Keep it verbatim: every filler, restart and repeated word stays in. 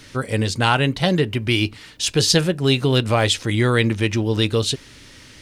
and is not intended to be specific legal advice for your individual legal situation.